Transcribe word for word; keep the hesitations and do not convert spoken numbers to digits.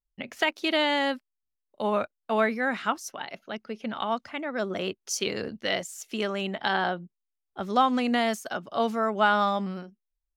an executive, or or you're a housewife. Like we can all kind of relate to this feeling of of loneliness, of overwhelm,